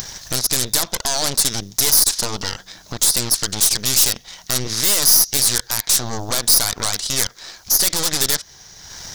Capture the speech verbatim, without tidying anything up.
and it's going to dump it all into the dist folder, which stands for distribution. And this is your actual website right here. Let's take a look at the difference.